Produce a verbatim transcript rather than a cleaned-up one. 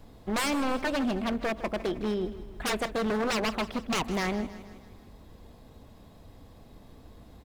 แม่นี้ก็ยังเห็นทำตัวปกติดีใครจะไปรู้หรอว่าเขาคิดแบบนั้น